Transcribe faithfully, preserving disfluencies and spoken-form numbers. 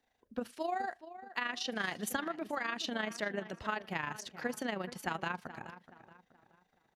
Before Ash and I, the summer before Ash and I started the podcast, Chris and I went to South Africa.